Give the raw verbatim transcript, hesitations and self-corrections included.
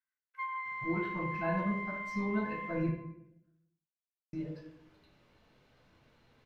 Geholt von kleineren Fraktionen, etwa Liberalen, organisiert.